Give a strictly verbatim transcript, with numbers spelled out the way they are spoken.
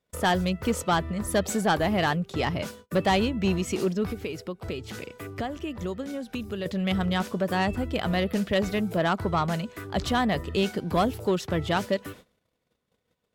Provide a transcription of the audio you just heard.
साल में किस बात ने सबसे ज्यादा हैरान किया है, बताइए बीबीसी उर्दू के फेसबुक पेज पे। कल के ग्लोबल न्यूज बीट बुलेटिन में हमने आपको बताया था कि अमेरिकन प्रेसिडेंट बराक ओबामा ने अचानक एक गोल्फ कोर्स पर जाकर